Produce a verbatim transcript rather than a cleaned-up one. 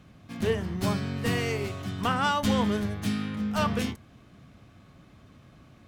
Then one day, my woman up and